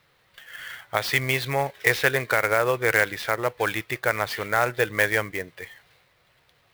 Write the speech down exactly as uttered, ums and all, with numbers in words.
Asimismo, es el encargado de realizar la política nacional del medio ambiente.